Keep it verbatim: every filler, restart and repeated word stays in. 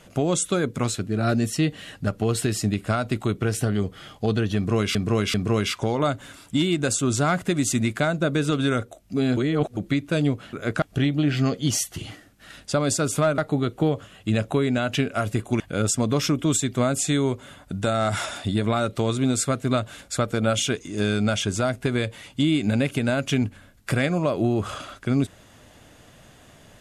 Postoje prosvjetni radnici, da postoje sindikati koji predstavljaju određen broj, broj, broj škola i da su zahtjevi sindikata, bez obzira je u pitanju, približno isti. Samo je sad stvar kako ga ko i na koji način artikulira. Smo došli u tu situaciju da je vlada to ozbiljno shvatila, shvatila naše, naše zahtjeve i na neki način krenula u... Krenula